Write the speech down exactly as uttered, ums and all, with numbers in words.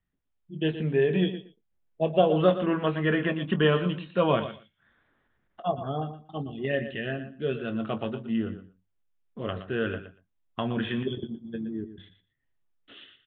Bir besin değeri, hatta uzak durulması gereken iki beyazın ikisi de var. Ama ama yerken gözlerini kapatıp yiyor. Orası da öyle. Hamur işini de yiyor.